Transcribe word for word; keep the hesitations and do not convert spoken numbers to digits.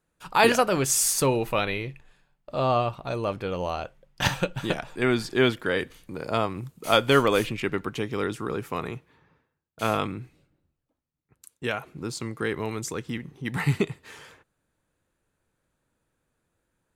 I just yeah. thought that was so funny. Uh, I loved it a lot. yeah, it was it was great. Um, uh, their relationship in particular is really funny. Um, yeah, there's some great moments like he he.